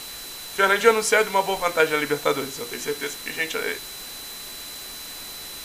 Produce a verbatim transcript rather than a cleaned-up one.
Fernandinho anunciado e uma boa vantagem na Libertadores. Eu tenho certeza que a gente